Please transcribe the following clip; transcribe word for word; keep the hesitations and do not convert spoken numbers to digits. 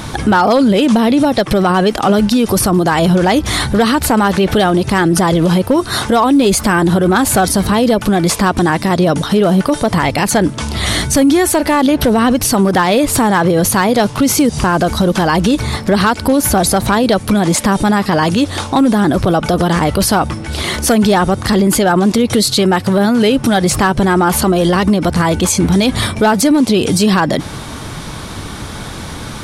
माहौलले बाढीबाट प्रभावित अलगिएको समुदायहरूलाई राहत सामग्री पुर्याउने काम जारी रहेको र अन्य स्थानहरूमा सरसफाई र पुनर्स्थापना कार्य भइरहेको बताएका छन्। संघीय सरकारले प्रभावित समुदाय, साना व्यवसाय र कृषि उत्पादकहरूका लागि राहतको सरसफाई र पुनर्स्थापनाका लागि अनुदान उपलब्ध गराएको छ। संघीय आपतकालीन सेवा मन्त्री क्रिस्टी म्याकभनले पुनर्स्थापनामा समय लाग्ने बताएकी छिन् भने राज्य मन्त्री जिहाद